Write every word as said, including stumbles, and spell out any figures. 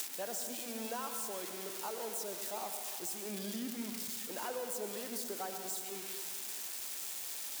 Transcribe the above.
Ja, dass wir ihm nachfolgen mit all unserer Kraft, dass wir ihn lieben in all unseren Lebensbereichen, dass wir ihn